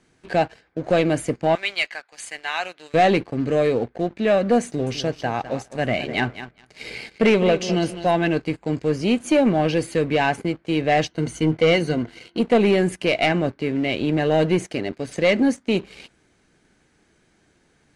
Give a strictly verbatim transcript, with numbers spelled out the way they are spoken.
u kojima se pominje kako se narod u velikom broju okupljao da sluša ta ostvarenja. Privlačnost pomenutih kompozicija može se objasniti veštom sintezom italijanske emotivne i melodijske neposrednosti